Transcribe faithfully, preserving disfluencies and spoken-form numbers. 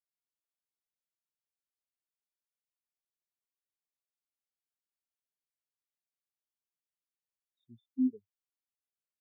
Suspiro.